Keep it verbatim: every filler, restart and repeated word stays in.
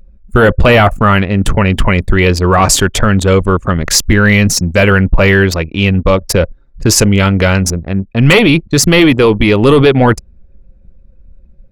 for a playoff run in twenty twenty-three as the roster turns over from experienced and veteran players like Ian Book to, to some young guns. And, and, and maybe, just maybe, there'll be a little bit more